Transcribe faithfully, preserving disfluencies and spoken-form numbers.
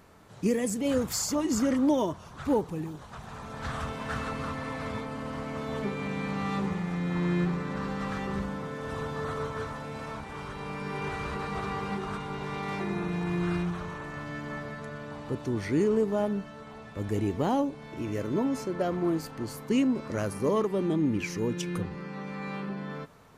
и развеял все зерно по полю. Потужил Иван, погоревал и вернулся домой с пустым разорванным мешочком.